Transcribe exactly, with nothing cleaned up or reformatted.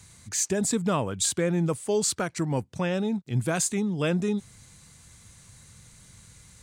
Extensive knowledge spanning the full spectrum of planning, investing, lending.